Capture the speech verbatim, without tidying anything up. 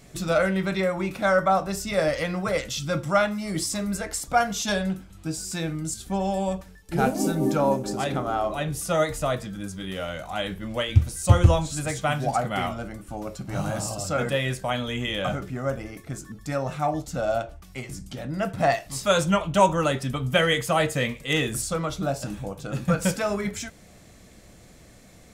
To the only video we care about this year, in which the brand new Sims expansion, The Sims four Cats and Dogs, has I'm, come out. I'm so excited for this video. I've been waiting for so long for this expansion to come out. I've been living for, to be honest. Oh, so the day is finally here. I hope you're ready, because Dill Halter is getting a pet. First, not dog related, but very exciting, is so much less important, but still we should.